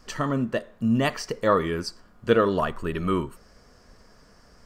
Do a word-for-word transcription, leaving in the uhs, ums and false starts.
determine the next areas that are likely to move.